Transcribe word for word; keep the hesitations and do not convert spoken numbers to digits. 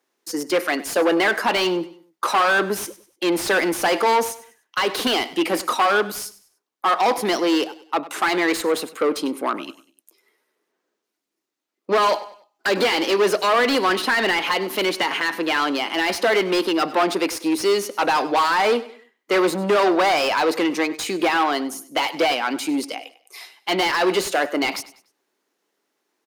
is different. So when they're cutting carbs in certain cycles, I can't, because carbs are ultimately a primary source of protein for me. Well, again, it was already lunchtime and I hadn't finished that half a gallon yet. And I started making a bunch of excuses about why there was no way I was going to drink two gallons that day on Tuesday. And then I would just start the next